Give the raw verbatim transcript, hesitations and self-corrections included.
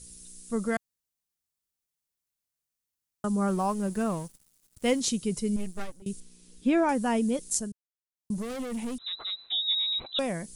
for Grandma long ago. Then she continued brightly, "Here are thy mitts and embroidered handkerchief. Where?